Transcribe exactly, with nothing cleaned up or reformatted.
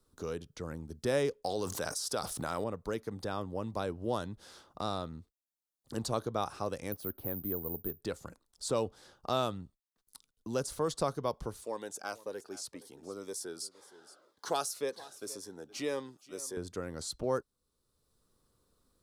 good during the day, all of that stuff. Now, I want to break them down one by one um, and talk about how the answer can be a little bit different. So um, let's first talk about performance, athletically speaking, whether this is CrossFit, this is in the gym, this is during a sport.